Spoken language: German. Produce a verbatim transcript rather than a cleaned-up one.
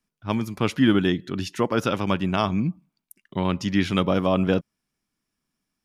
haben wir uns ein paar Spiele überlegt und ich droppe jetzt einfach mal die Namen und die, die schon dabei waren, werden